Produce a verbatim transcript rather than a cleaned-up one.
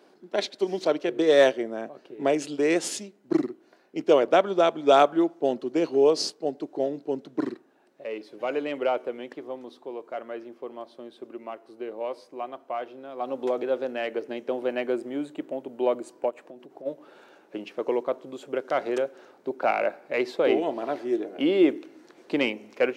acho que todo mundo sabe que é B R, né? Okay. Mas lê-se brr. Então, é w w w ponto derros ponto com ponto br. É isso. Vale lembrar também que vamos colocar mais informações sobre o Marcos Derros lá na página, lá no blog da Venegas, né? Então, venegas music ponto blogspot ponto com. A gente vai colocar tudo sobre a carreira do cara. É isso aí. Boa, maravilha. Né? E, que nem, quero